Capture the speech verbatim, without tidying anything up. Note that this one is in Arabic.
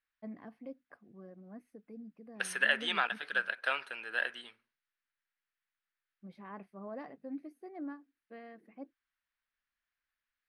بن افليك وممثل تاني كده بس ده قديم راجل على فكرة، اسمه. ده اكاونتنت ده قديم. مش عارفه، هو لا كان في السينما، في في حته.